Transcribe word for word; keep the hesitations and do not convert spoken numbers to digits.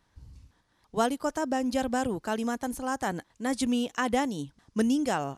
Wali Kota Banjarbaru, Kalimantan Selatan, Najmi Adani, meninggal